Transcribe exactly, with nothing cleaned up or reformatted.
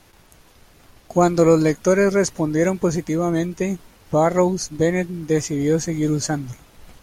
Cuando los lectores respondieron positivamente, Burroughs Bennett decidió seguir usándolo.